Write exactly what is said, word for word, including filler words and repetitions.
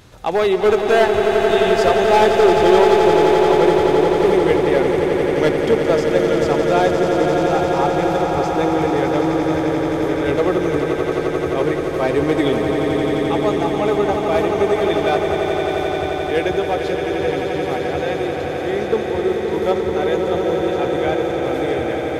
അപ്പോൾ ഇവിടുത്തെ ഈ സമുദായത്തെ ഉപയോഗിക്കുന്നത് അവർ വോട്ടിന് വേണ്ടിയാണ്. മറ്റു പ്രശ്നങ്ങൾ സമുദായത്തിൽ വരുന്ന ആഭ്യന്തര പ്രശ്നങ്ങളിൽ ഇടപെടുന്ന ഇടപെടുന്നതിന് അവർക്ക് പരിമിതികളുണ്ട്. അപ്പോൾ നമ്മളിവിടെ പരിമിതികളില്ലാത്ത ഇടതുപക്ഷത്തിൻ്റെ എം പിമാർ, അതായത് വീണ്ടും ഒരു തുടർ നരേന്ദ്രമോദി അധികാരത്തിൽ വന്നു കഴിഞ്ഞാൽ